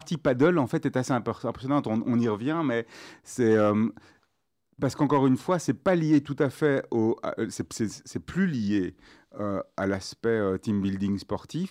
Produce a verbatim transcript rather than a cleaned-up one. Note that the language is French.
partie paddle, en fait, est assez impressionnante. On, on y revient, mais c'est... Euh, parce qu'encore une fois, c'est pas lié tout à fait au... C'est plus lié euh, à l'aspect euh, team building sportif,